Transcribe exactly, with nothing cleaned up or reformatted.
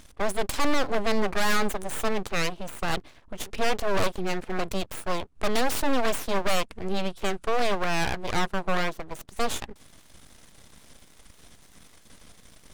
There was a tumult within the grounds of the cemetery, he said, which appeared to awaken him from a deep sleep. But no sooner was he awake than he became fully aware of the awful horrors of his position.